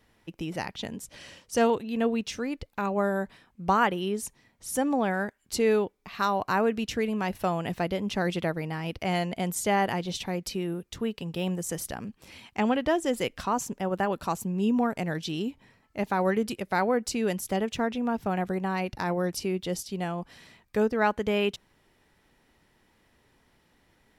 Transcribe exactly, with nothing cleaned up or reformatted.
take these actions. So, you know, we treat our bodies similar to how I would be treating my phone if I didn't charge it every night. And instead, I just tried to tweak and game the system. And what it does is it costs, that would cost me more energy. If I were to do, if I were to, instead of charging my phone every night, I were to just, you know, go throughout the day,